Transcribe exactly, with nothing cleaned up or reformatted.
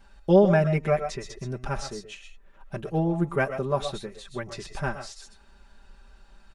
All men neglect it in the passage, and all regret the loss of it when 'tis past.